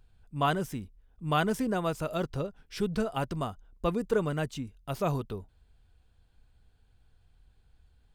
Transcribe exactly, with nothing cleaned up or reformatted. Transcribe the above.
मानसी मानसी नावाचा अर्थ शुद्ध आत्मा, पवित्र मनाची असा होतो.